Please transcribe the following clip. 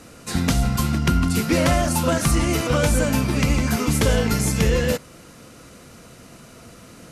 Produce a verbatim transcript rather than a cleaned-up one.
Тебе спасибо за любви, хрустальный свет.